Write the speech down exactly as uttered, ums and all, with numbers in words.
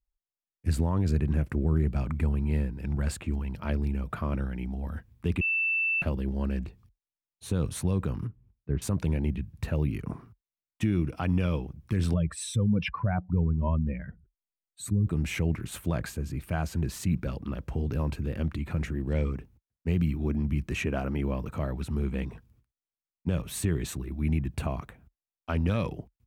As long as I didn't have to worry about going in and rescuing Eileen O'Connor anymore, they could do how they wanted. So, Slocum, there's something I needed to tell you. Dude, I know. There's like so much crap going on there. Slocum's shoulders flexed as he fastened his seatbelt and I pulled onto the empty country road. Maybe you wouldn't beat the shit out of me while the car was moving. No, seriously, we need to talk. I know.